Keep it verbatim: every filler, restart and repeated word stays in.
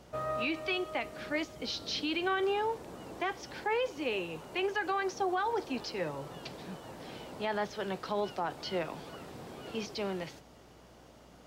You think that Chris is cheating on you? That's crazy. Things are going so well with you two. Yeah, that's what Nicole thought, too. He's doing this